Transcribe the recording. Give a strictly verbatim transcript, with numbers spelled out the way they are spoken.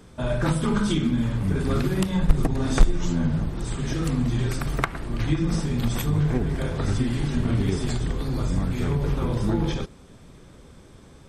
конструктивные предложения, сбалансированные, с учетом интересов бизнеса, инвестиционных привлекательностей и взаимодействия с